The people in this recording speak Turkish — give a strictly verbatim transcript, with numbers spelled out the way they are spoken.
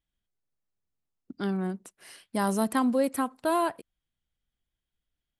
Evet. Ya zaten bu etapta